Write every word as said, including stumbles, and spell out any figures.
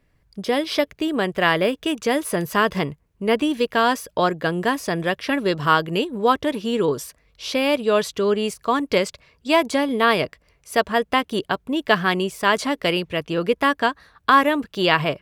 जल शक्ति मंत्रालय के जल संसाधन, नदी विकास और गंगा संरक्षण विभाग ने water heroes share your stories contest या जल नायक, सफलता की अपनी कहानी साझा करें प्रतियोगिता का आरंभ किया है।